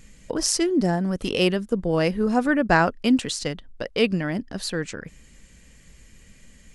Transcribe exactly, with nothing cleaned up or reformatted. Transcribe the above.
It was soon done with the aid of the boy, who hovered about, interested but ignorant of surgery.